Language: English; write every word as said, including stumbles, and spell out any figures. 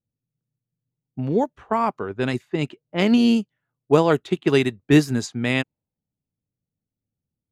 more proper than I think any well-articulated businessman